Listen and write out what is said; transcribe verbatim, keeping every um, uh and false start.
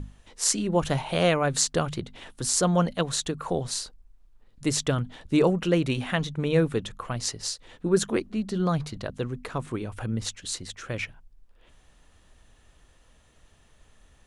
See what a hare I've started for someone else to course." This done, the old lady handed me over to Chrysis, who was greatly delighted at the recovery of her mistress's treasure.